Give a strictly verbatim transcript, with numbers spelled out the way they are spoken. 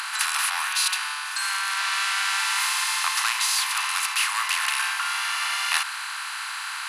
through the forest. A place filled with pure beauty.